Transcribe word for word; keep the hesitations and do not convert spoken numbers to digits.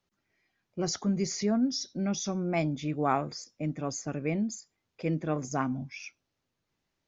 Les condicions no són menys iguals entre els servents que entre els amos.